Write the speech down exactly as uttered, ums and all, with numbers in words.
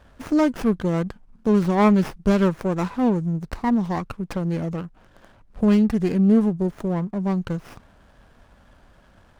"His legs were good, but his arm is better for the hoe than the tomahawk," returned the other, pointing to the immovable form of Uncas.